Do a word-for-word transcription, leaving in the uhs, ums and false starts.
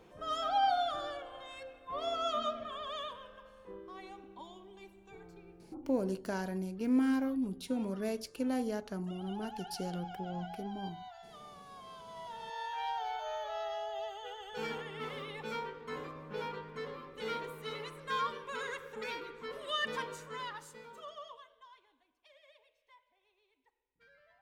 Poli kare ni gimaro muchomo rech kila yata mono ma kichelo tuo ki mo.